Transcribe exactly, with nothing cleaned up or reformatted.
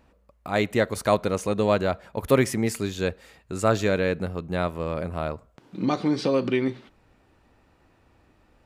aj ty ako scout teda sledovať a o ktorých si myslíš, že zažiaria jedného dňa v en há el? Macklin Celebrini.